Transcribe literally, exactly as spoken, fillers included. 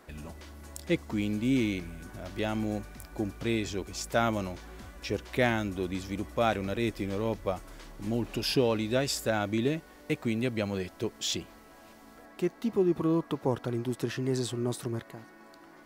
E quindi abbiamo compreso che stavano cercando di sviluppare una rete in Europa molto solida e stabile e quindi abbiamo detto sì. Che tipo di prodotto porta l'industria cinese sul nostro mercato?